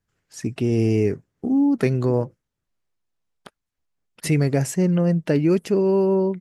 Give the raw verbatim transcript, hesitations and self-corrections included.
Así que, uh, tengo, si me casé en noventa y ocho,